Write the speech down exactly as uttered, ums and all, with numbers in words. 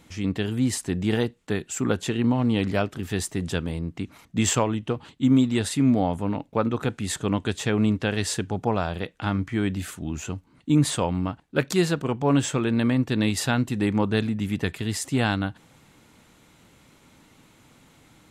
interviste dirette sulla cerimonia e gli altri festeggiamenti. Di solito i media si muovono quando capiscono che c'è un interesse popolare ampio e diffuso. Insomma, la Chiesa propone solennemente nei santi dei modelli di vita cristiana